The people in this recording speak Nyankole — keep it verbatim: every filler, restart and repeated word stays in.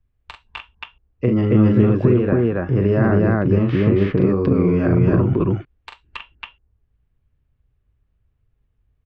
Enyonyi erikwera eri ahagati y'enshozi ya bururu.